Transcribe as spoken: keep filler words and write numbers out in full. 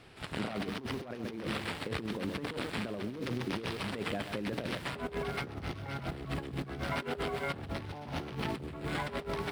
Radio Plus cuarenta y dos es un consejo de la Unió de Botiguers de Castelldefels.